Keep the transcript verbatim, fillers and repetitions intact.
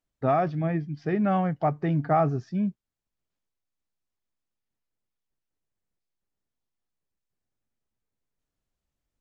Verdade, mas não sei não, hein? Pra ter em casa assim.